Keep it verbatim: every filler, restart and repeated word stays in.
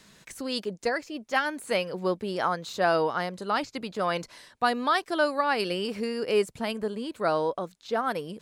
Next week, Dirty Dancing will be on show. I am delighted to be joined by Michael O'Reilly, who is playing the lead role of Johnny